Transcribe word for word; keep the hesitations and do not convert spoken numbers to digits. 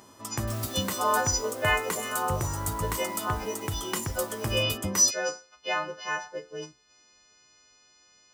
Key cards look back at the house, but then pocket the keys, open the gate, and stroke down the path quickly.